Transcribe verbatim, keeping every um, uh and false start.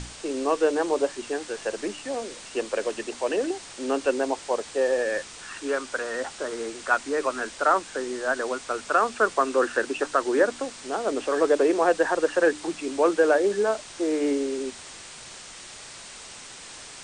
Si no tenemos deficiencia de servicio, siempre coche disponible. No entendemos por qué siempre este hincapié con el transfer y darle vuelta al transfer cuando el servicio está cubierto. Nada, nosotros lo que pedimos es dejar de ser el punching ball de la isla y